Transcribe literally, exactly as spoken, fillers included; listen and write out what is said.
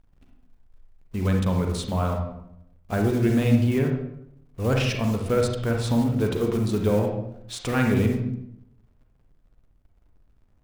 He went on with a smile. I will remain here, rush on the first person that opens the door, strangle him,